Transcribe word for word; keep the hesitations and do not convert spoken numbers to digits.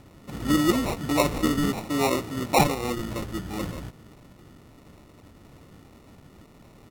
Release blood sugar for metabolic blood.